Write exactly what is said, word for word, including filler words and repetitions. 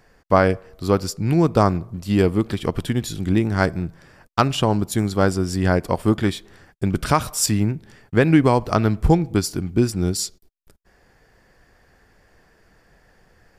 Weil du solltest nur dann dir wirklich Opportunities und Gelegenheiten anschauen, beziehungsweise sie halt auch wirklich in Betracht ziehen, wenn du überhaupt an einem Punkt bist im Business,